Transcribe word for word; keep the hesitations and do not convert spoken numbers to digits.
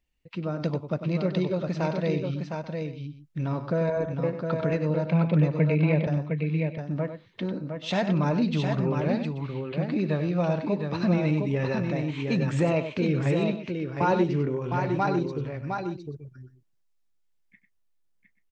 की बात देखो, पत्नी तो ठीक है उसके साथ रहेगी, उसके साथ रहेगी। नौकर नौकर कपड़े धो रहा था तो नौकर डेली आता है, नौकर डेली आता है। बट बट शायद माली झूठ बोल रहा है, झूठ बोल रहा है क्योंकि रविवार को पानी नहीं दिया जाता है। एग्जैक्टली भाई, माली झूठ बोल रहा है, माली झूठ रहा है, माली झूठ।